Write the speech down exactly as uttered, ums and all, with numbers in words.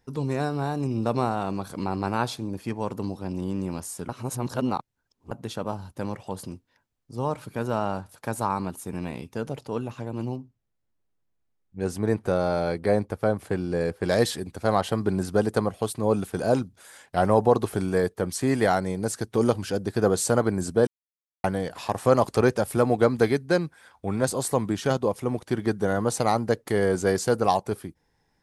برضه ياما يعني ان ده ما ما ما منعش ان في برضه مغنيين يمثلوا. احنا مثلا خدنا حد شبه تامر حسني، ظهر في كذا في كذا عمل سينمائي. تقدر تقول لي حاجة منهم؟ يا زميلي انت جاي، انت فاهم في ال- في العشق، انت فاهم، عشان بالنسبه لي تامر حسني هو اللي في القلب. يعني هو برضه في التمثيل، يعني الناس كانت تقول لك مش قد كده، بس انا بالنسبه لي يعني حرفيا اكترية افلامه جامده جدا، والناس اصلا بيشاهدوا افلامه كتير جدا. يعني مثلا عندك آه، زي سيد العاطفي.